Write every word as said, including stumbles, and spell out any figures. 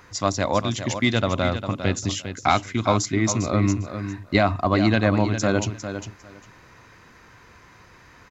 zwar sehr ordentlich sehr gespielt hat, aber da konnte man jetzt nicht jetzt arg viel rauslesen. rauslesen. Ähm, ähm, ja, aber ja, jeder, der Moritz Seider